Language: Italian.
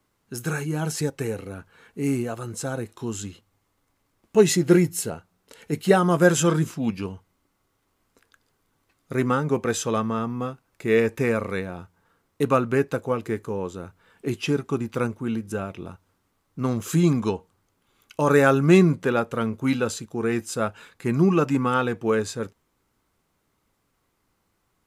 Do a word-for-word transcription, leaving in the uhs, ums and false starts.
sdraiarsi a terra e avanzare così. Poi si drizza e chiama verso il rifugio. Rimango presso la mamma, che è terrea, e balbetta qualche cosa, e cerco di tranquillizzarla. Non fingo. Ho realmente la tranquilla sicurezza che nulla di male può essere